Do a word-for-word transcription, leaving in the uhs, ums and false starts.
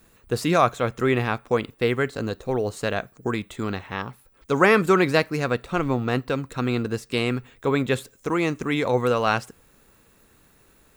The Seahawks are three and a half point favorites, and the total is set at forty-two and a half. The Rams don't exactly have a ton of momentum coming into this game, going just three and three over the last